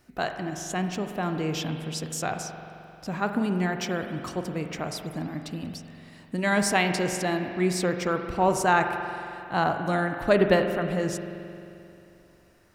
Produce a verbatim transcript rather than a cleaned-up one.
but an essential foundation for success. So how can we nurture and cultivate trust within our teams? The neuroscientist and researcher Paul Zak uh, learned quite a bit from his